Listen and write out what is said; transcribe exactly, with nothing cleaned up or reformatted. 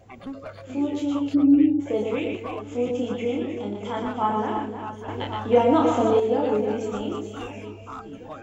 Fortune Frederick, Forty Dream, and Tan Hua Lam. You are not familiar with these names?